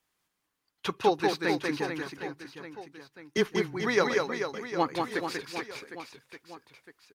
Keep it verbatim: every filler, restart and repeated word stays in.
to pull this thing together. If we really want to fix it.